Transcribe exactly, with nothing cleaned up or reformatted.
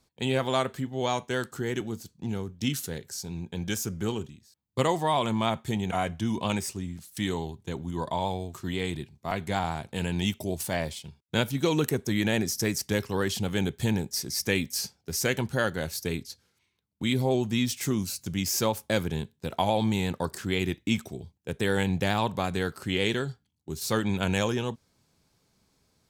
And you have a lot of people out there created with, you know, defects and, and disabilities. But overall, in my opinion, I do honestly feel that we were all created by God in an equal fashion. Now, if you go look at the United States Declaration of Independence, it states, the second paragraph states, "We hold these truths to be self-evident that all men are created equal, that they are endowed by their Creator with certain unalienable